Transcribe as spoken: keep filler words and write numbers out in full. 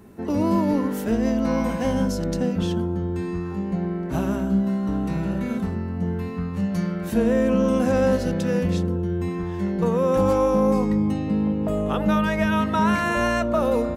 Ooh, fatal hesitation. Ah, fatal hesitation. Oh, I'm gonna get on my